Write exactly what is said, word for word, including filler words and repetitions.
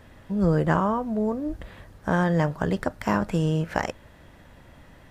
người đó muốn uh, làm quản lý cấp cao thì phải